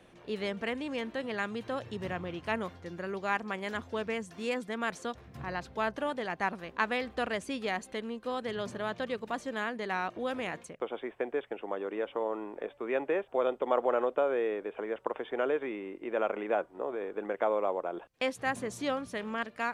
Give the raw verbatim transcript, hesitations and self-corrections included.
y de emprendimiento en el ámbito iberoamericano. Tendrá lugar mañana jueves diez de marzo a las cuatro de la tarde. Abel Torresillas, técnico del Observatorio Ocupacional de la U M H. Los asistentes, que en su mayoría son estudiantes, puedan tomar buena nota de, de salidas profesionales y, y de la realidad, ¿no?, de, del mercado laboral. Esta sesión se enmarca